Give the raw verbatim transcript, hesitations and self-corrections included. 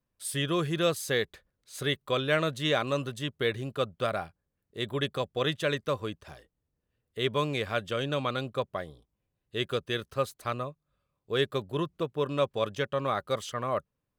ସିରୋହୀର ସେଠ୍ ଶ୍ରୀ କଲ୍ୟାଣଜୀ ଆନନ୍ଦଜୀ ପେଢ଼ୀଙ୍କ ଦ୍ୱାରା ଏଗୁଡ଼ିକ ପରିଚାଳିତ ହୋଇଥାଏ ଏବଂ ଏହା ଜୈନମାନଙ୍କ ପାଇଁ ଏକ ତୀର୍ଥସ୍ଥାନ ଓ ଏକ ଗୁରୁତ୍ୱପୂର୍ଣ୍ଣ ପର୍ଯ୍ୟଟନ ଆକର୍ଷଣ ଅଟେ ।